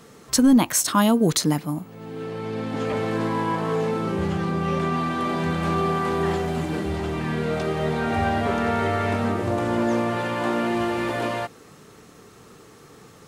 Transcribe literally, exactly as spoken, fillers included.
to the next higher water level.